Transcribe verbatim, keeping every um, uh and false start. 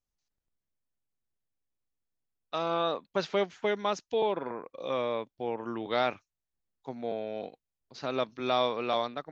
Ah, pues fue, fue más por, ah, por lugar, como, o sea, la, la, la banda